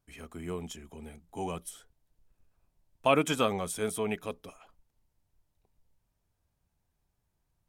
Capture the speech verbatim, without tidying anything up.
ひゃくよんじゅうごねんごがつ、パルチザンが戦争に勝った。